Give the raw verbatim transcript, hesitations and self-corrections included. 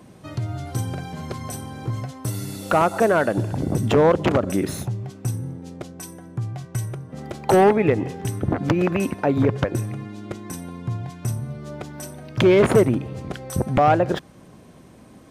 Kakkanadan George Varghese. Kovilan V V Ayyappan. Kesari Balakrishnan.